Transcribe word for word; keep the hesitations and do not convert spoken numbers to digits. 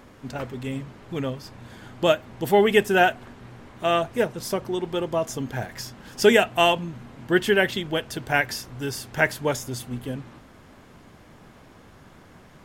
type of game. Who knows? But before we get to that, uh, yeah, let's talk a little bit about some PAX. So yeah, um, Richard actually went to PAX this PAX West this weekend.